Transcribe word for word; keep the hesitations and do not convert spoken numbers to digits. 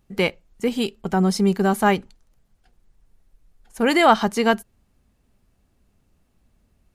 でぜひお楽しみください。それでははちがつ